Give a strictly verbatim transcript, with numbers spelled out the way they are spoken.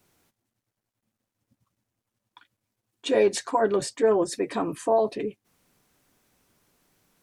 Jade's cordless drill has become faulty.